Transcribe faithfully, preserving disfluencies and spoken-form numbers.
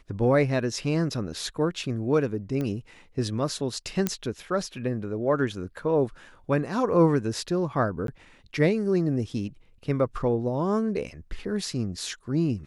The boy had his hands on the scorching wood of a dinghy, his muscles tensed to thrust it into the waters of the cove, when out over the still harbor, jangling in the heat, came a prolonged and piercing scream.